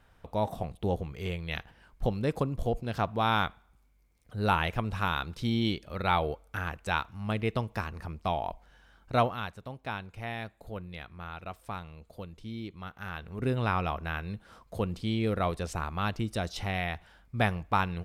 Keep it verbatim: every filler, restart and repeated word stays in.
แล้วก็ของตัวผมเองเนี่ยผมได้ค้นพบนะครับว่าหลายคำถามที่เราอาจจะไม่ได้ต้องการคำตอบเราอาจจะต้องการแค่คนเนี่ยมารับฟังคนที่มาอ่านเรื่องราวเหล่านั้นคนที่เราจะสามารถที่จะแชร์แบ่งปัน